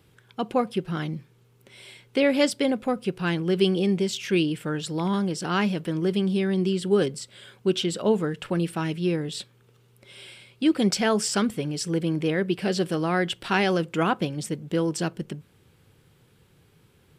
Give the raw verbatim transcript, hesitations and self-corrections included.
A porcupine. There has been a porcupine living in this tree for as long as I have been living here in these woods, which is over twenty-five years. You can tell something is living there because of the large pile of droppings that builds up at the